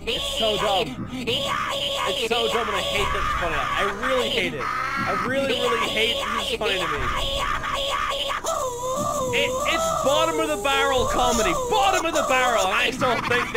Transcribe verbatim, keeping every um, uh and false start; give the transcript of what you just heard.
It's so dumb. It's so dumb and I hate that it's funny. I really hate it. I really, really hate that it's funny to me. It, it's bottom of the barrel comedy. Bottom of the barrel. And I still think